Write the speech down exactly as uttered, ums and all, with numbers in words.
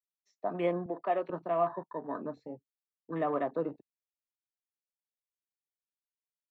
también buscar otros trabajos como, no sé, un laboratorio